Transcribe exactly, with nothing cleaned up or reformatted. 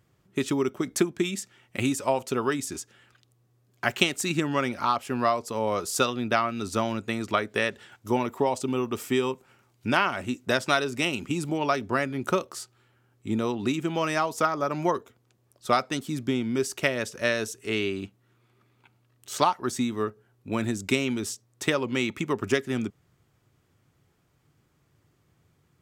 hit you with a quick two-piece, and he's off to the races. I can't see him running option routes or settling down in the zone and things like that, going across the middle of the field. Nah, he, that's not his game. He's more like Brandon Cooks. You know, leave him on the outside, let him work. So I think he's being miscast as a slot receiver when his game is tailor-made. People are projecting him to